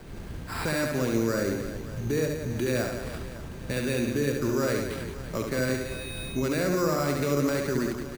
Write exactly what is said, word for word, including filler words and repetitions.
sampling rate, bit depth, and then bit rate, okay? Whenever I go to make a